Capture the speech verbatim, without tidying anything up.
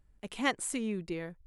I can't see you, dear.